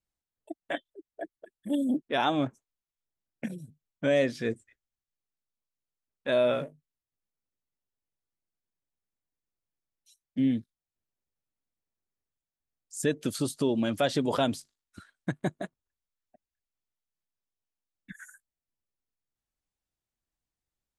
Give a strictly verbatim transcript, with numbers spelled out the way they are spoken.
يا عم ماشي. اه. امم ست فصوص توم ما ينفعش يبقوا خمسه.